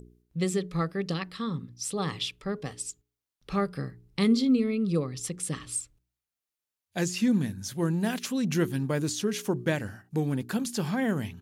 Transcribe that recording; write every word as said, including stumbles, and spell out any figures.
Visit parker.com slash purpose. Parker, engineering your success. As humans, we're naturally driven by the search for better. But when it comes to hiring,